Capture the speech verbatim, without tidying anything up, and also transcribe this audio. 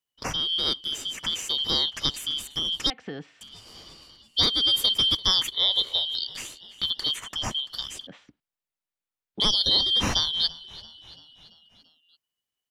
Texas.